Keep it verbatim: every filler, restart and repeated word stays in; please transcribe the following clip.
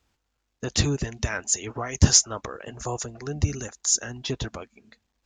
The two then dance a riotous number involving Lindy lifts and jitterbugging.